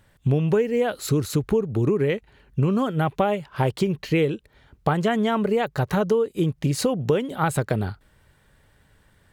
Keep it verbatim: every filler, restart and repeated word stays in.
ᱢᱩᱢᱵᱟᱭ ᱨᱮᱭᱟᱜ ᱥᱩᱨᱥᱩᱯᱩᱨ ᱵᱩᱨᱩ ᱨᱮ ᱱᱩᱱᱟᱹᱜ ᱱᱟᱯᱟᱭ ᱦᱟᱭᱠᱤᱝ ᱴᱨᱮᱞ ᱯᱟᱸᱡᱟ ᱧᱟᱢ ᱨᱮᱭᱟᱜ ᱠᱟᱛᱷᱟ ᱫᱚ ᱤᱧ ᱛᱤᱥᱦᱚᱸ ᱵᱟᱹᱧ ᱟᱸᱥ ᱟᱠᱟᱱᱟ ᱾